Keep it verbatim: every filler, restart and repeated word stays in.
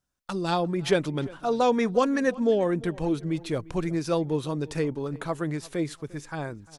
Allow me, gentlemen, allow me one minute more, interposed Mitya, putting his elbows on the table and covering his face with his hands.